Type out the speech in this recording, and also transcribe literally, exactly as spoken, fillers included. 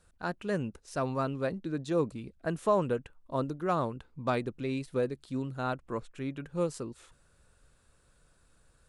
At length someone went to the jogi and found it on the ground by the place where the queen had prostrated herself.